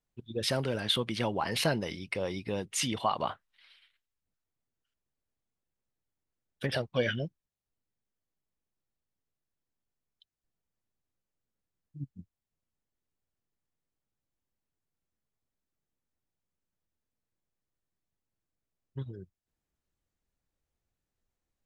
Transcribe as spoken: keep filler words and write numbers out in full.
一个相对来说比较完善的一个一个计划吧。非常贵啊。嗯